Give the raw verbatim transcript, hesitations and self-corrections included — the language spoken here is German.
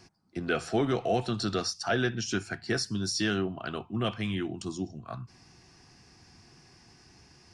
In der Folge ordnete das thailändische Verkehrsministerium eine unabhängige Untersuchung an.